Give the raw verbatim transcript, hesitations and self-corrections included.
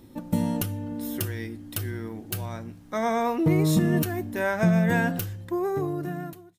three, two, one， 哦，你是对的人。